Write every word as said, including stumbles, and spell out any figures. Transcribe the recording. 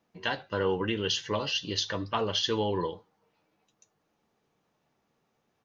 Habilitat per a obrir les flors i escampar la seua olor.